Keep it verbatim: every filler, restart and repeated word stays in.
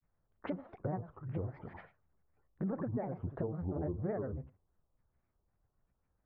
Just ask Joseph. The book of Genesis tells us about a very